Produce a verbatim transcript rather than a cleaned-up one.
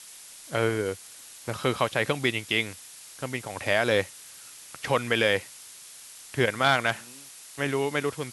เออแล้วคือเขาใช้เครื่องบินจริงๆเครื่องบินของแท้เลยชนไปเลยเถื่อนมากนะอืมไม่รู้ไม่รู้ทุน